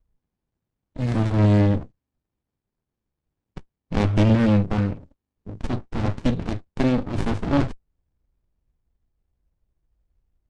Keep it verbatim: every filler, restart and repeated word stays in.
Yani ya bilmiyorum ben çok takip ettim. Esasında